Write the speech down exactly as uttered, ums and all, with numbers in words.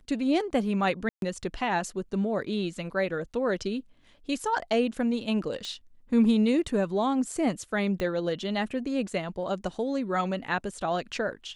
To the end that he might bring this to pass with the more ease and greater authority, he sought aid from the English, whom he knew to have long since framed their religion after the example of the Holy Roman Apostolic Church.